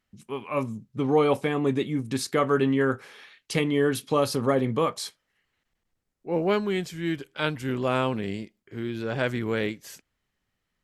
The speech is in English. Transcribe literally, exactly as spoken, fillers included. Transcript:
of the royal family that you've discovered in your ten years plus of writing books? Well, when we interviewed Andrew Lowney, who's a heavyweight